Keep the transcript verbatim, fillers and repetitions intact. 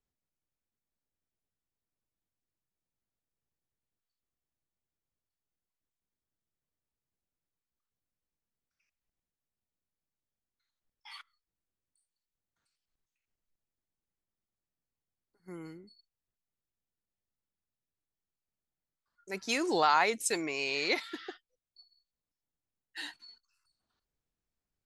Mhm. Like you lied to me.